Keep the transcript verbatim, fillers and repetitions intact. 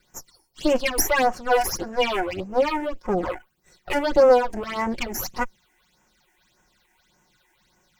He himself was very, very poor, a little old man and stuck